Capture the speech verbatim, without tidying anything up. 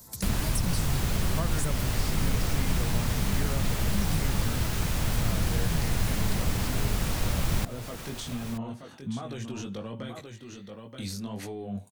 Partnered up with C N C along in Europe ale faktycznie no, ma dość duży dorobek i znowu